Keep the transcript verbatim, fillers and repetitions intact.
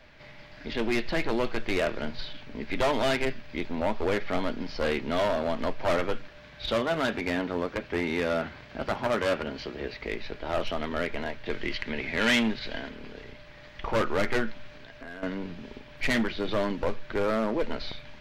He said, will you take a look at the evidence? If you don't like it, you can walk away from it and say, no, I want no part of it. So then I began to look at the uh, at the hard evidence of his case, at the House Un-American Activities Committee hearings and the court record and Chambers' own book, uh, Witness.